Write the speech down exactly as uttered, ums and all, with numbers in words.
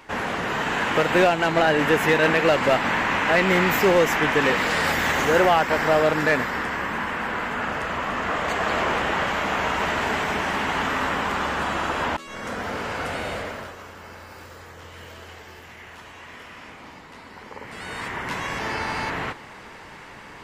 ഇപ്പുറത്ത് കാണുന്ന നമ്മൾ അൽ ജസീറൻ്റെ ക്ലബ്ബാണ്. അത് നിംസ് ഹോസ്പിറ്റല്. ഇതൊരു വാട്ടർ ടവറിൻ്റെ ആണ്.